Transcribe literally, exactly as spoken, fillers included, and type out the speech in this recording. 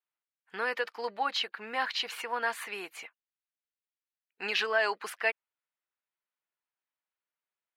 Но этот клубочек мягче всего на свете. Не желая упускать